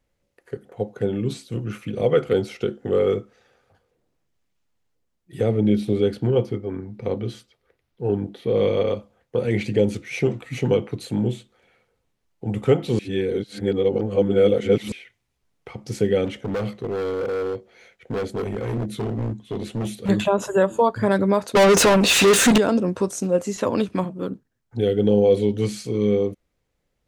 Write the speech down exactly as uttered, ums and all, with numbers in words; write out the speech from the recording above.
Ich habe überhaupt keine Lust, wirklich viel Arbeit reinzustecken, weil, ja, wenn du jetzt nur sechs Monate dann da bist und äh, man eigentlich die ganze Küche, Küche mal putzen muss und du könntest hier singen, aber haben ja, ich habe das ja gar nicht gemacht oder äh, ich bin erst noch hier eingezogen, so, das müsste Ja eigentlich, klar, das hat ja vorher keiner gemacht. Aber willst du auch nicht viel für die anderen putzen, weil sie es ja auch nicht machen würden. ja genau, also das, äh,